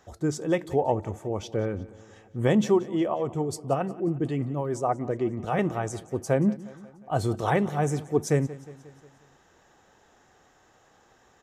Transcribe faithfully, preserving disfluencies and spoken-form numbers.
das Elektroauto vorstellen. Wenn schon E-Autos, dann unbedingt neu, sagen dagegen dreiunddreißig Prozent. Also dreiunddreißig Prozent